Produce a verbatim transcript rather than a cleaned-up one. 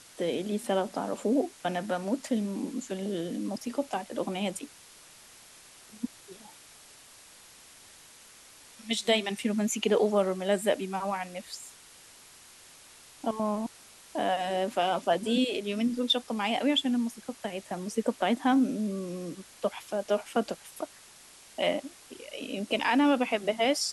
إليسا لو تعرفوه، فأنا بموت في الم... في الموسيقى بتاعت الأغنية دي. مش دايما في رومانسي كده اوفر ملزق بيموع النفس. اه آه، ف... فدي اليومين دول شابطة معايا قوي عشان الموسيقى بتاعتها الموسيقى بتاعتها م- تحفة تحفة تحفة. آه، يمكن أنا ما بحبهاش